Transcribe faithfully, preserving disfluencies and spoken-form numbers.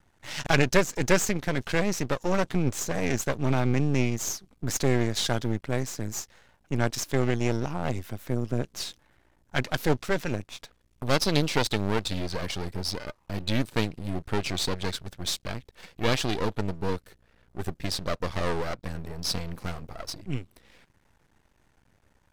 And it does, it does seem kind of crazy, but all I can say is that when I'm in these mysterious, shadowy places, you know, I just feel really alive. I feel that, I, I feel privileged. That's an interesting word to use, actually, because I do think you approach your subjects with respect. You actually open the book with a piece about the horror rap band, the Insane Clown Posse. Mm.